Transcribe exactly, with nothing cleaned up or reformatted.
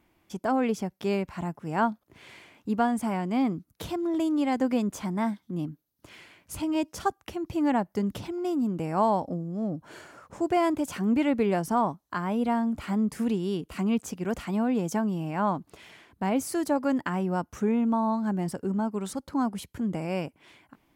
떠올리셨길 바라고요. 이번 사연은 캠린이라도 괜찮아 님. 생애 첫 캠핑을 앞둔 캠린인데요. 오, 후배한테 장비를 빌려서 아이랑 단 둘이 당일치기로 다녀올 예정이에요. 말수 적은 아이와 불멍하면서 음악으로 소통하고 싶은데